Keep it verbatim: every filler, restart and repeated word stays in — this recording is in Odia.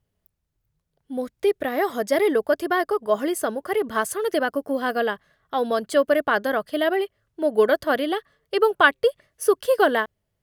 ମୋତେ ପ୍ରାୟ ହଜାରେ ଲୋକ ଥିବା ଏକ ଗହଳି ସମ୍ମୁଖରେ ଭାଷଣ ଦେବାକୁ କୁହାଗଲା, ଆଉ ମଞ୍ଚ ଉପରେ ପାଦ ରଖିଲା ବେଳେ ମୋ ଗୋଡ଼ ଥରିଲା ଏବଂ ପାଟି ଶୁଖିଗଲା।